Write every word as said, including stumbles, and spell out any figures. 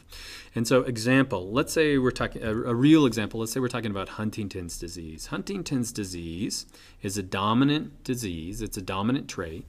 And so example, let's say we're talking, a, a real example, let's say we're talking about Huntington's disease. Huntington's disease is a dominant disease, it's a dominant trait,